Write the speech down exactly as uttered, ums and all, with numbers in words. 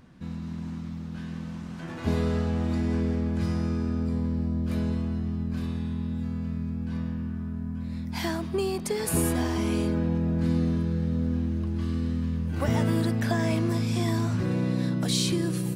Help me decide whether to climb the hill or shoot